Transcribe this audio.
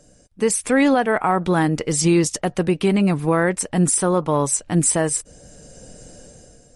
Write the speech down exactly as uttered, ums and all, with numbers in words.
This three-letter R blend is used at the beginning of words and syllables and says